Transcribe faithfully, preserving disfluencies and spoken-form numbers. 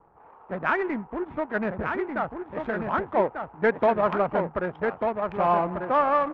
Te da el impulso que necesitas. Es el banco de todas las empresas. De todas las empresas.